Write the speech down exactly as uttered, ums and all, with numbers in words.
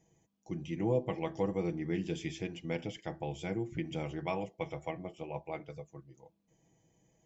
Continua per la corba de nivell de sis-cents metres cap al zero fins a arribar a les plataformes de la planta de formigó.